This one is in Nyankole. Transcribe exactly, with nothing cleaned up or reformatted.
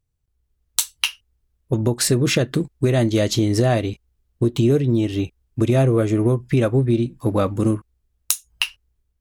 Obubokisi bushatu bw'erangi ya kinzaari butiire orunyiriri buri aha rubaju rw'obupiira bubiri obwa bururu.